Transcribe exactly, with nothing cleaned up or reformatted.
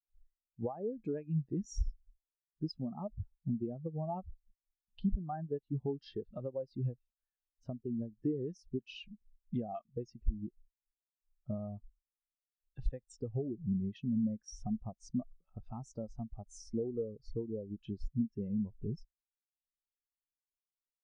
While dragging this, this one up and the other one up, keep in mind that you hold shift, otherwise you have something like this, which, yeah, basically uh, affects the whole animation and makes some parts faster, some parts slower, slower, which is not the aim of this.